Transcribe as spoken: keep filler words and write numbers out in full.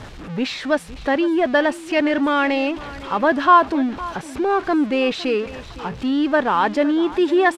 विश्वस्तरीयदलस्य निर्माणे अवधातुम् अस्माकं देशे अतीव राजनीतिः अस्ति।